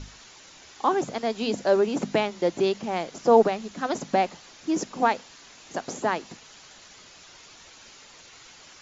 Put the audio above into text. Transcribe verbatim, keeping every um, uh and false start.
All his energy is already spent in the daycare, so when he comes back, he's quite subsided.